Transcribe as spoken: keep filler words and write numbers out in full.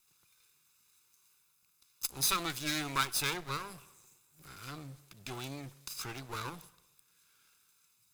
And some of you might say, well, I'm doing pretty well.